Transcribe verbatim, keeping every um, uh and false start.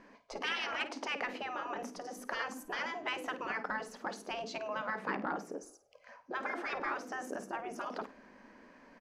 Today, I'd like to take a few moments to discuss non-invasive markers for staging liver fibrosis. Liver fibrosis is the result of